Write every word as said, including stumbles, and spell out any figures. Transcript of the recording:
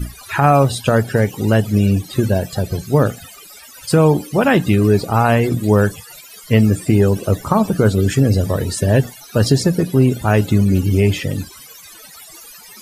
how Star Trek led me to that type of work. So what I do is I work in the field of conflict resolution, as I've already said, but specifically I do mediation.